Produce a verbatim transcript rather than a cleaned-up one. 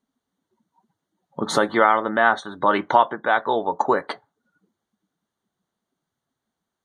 Looks like you're out of the Masters, buddy. Pop it back over, quick.